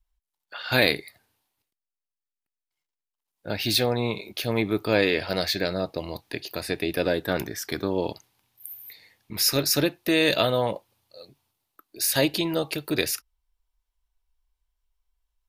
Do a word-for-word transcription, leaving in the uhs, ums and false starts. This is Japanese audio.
はい。あ非常に興味深い話だなと思って聞かせていただいたんですけど、それ、それって、あの、最近の曲です